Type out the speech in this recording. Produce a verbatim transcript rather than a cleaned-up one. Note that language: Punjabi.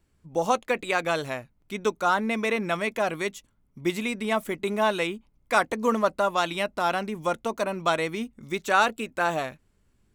ਬਹੁਤ ਘਟੀਆ ਗੱਲ ਹੈ ਕਿ ਦੁਕਾਨ ਨੇ ਮੇਰੇ ਨਵੇਂ ਘਰ ਵਿੱਚ ਬਿਜਲੀ ਦੀਆਂ ਫਿਟਿੰਗਾਂ ਲਈ ਘੱਟ ਗੁਣਵੱਤਾ ਵਾਲੀਆਂ ਤਾਰਾਂ ਦੀ ਵਰਤੋਂ ਕਰਨ ਬਾਰੇ ਵੀ ਵਿਚਾਰ ਕੀਤਾ ਹੈ।